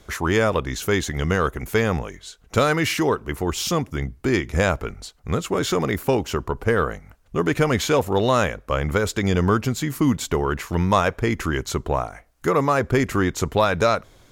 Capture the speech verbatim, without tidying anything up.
realities facing American families. Time is short before something big happens, and that's why so many folks are preparing. They're becoming self-reliant by investing in emergency food storage from My Patriot Supply. Go to my patriot supply dot com.